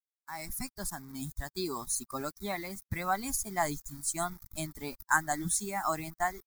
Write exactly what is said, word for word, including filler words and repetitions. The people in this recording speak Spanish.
A efectos administrativos y coloquiales, prevalece la distinción entre Andalucía oriental